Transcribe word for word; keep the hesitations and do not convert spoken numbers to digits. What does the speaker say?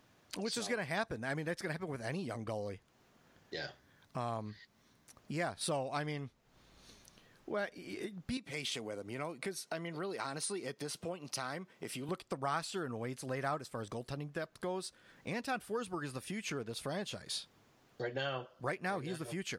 Which so. is going to happen. I mean, that's going to happen with any young goalie. Yeah. Um, yeah, so, I mean, well, be patient with him, you know, because, I mean, really, honestly, at this point in time, if you look at the roster and the way it's laid out as far as goaltending depth goes, Anton Forsberg is the future of this franchise. Right now. Right now, right he's now. the future.